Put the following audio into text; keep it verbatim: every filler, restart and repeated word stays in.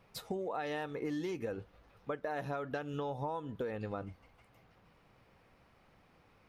Though I am illegal, but I have done no harm to anyone.